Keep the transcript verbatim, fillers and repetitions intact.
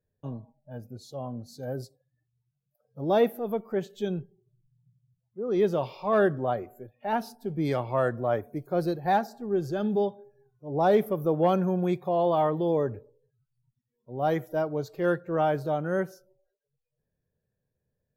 as the song says. The life of a Christian really is a hard life. It has to be a hard life because it has to resemble the life of the one whom we call our Lord. A life that was characterized on earth